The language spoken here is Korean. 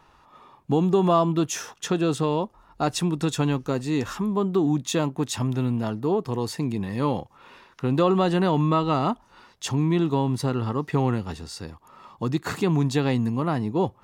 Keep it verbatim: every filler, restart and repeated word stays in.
몸도 마음도 축 처져서 아침부터 저녁까지 한 번도 웃지 않고 잠드는 날도 더러 생기네요. 그런데 얼마 전에 엄마가 정밀 검사를 하러 병원에 가셨어요. 어디 크게 문제가 있는 건 아니고